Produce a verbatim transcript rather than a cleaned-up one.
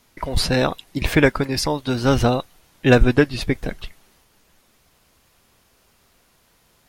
Lors des concerts, il fait la connaissance de Zaza, la vedette du spectacle.